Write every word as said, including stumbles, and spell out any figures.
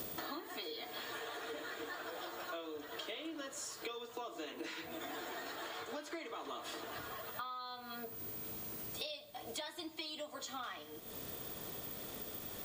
Poofy. Okay, let's go with love then. What's great about love? Um, it doesn't fade over time.